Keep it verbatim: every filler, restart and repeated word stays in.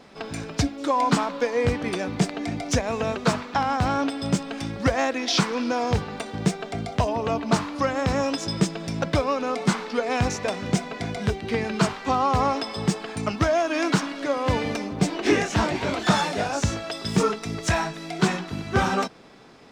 To call my baby and tell her that I'm ready, she'll know. All of my friends are gonna be dressed up, looking the part. I'm ready to go. Here's how you're gonna find us. Foot tapping right on.